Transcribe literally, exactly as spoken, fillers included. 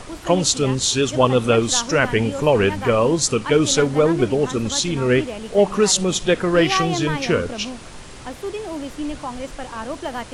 Constance is one of those strapping florid girls that go so well with autumn scenery or Christmas decorations in church.